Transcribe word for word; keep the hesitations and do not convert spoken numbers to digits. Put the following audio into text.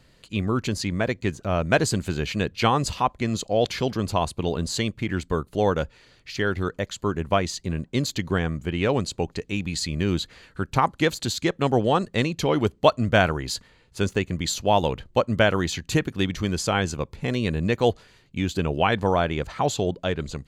emergency medic- uh, medicine physician at Johns Hopkins All Children's Hospital in Saint Petersburg, Florida, shared her expert advice in an Instagram video and spoke to A B C News. Her top gifts to Skip: number one, any toy with button batteries, since they can be swallowed. Button batteries are typically between the size of a penny and a nickel, used in a wide variety of household items and